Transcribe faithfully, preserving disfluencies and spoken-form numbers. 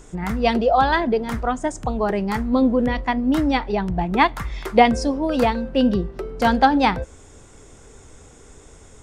yang diolah dengan proses penggorengan menggunakan minyak yang banyak dan suhu yang tinggi. Contohnya,